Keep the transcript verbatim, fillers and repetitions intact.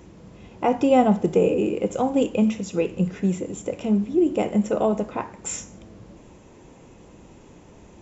At the end of the day, it's only interest rate increases that can really get into all the cracks.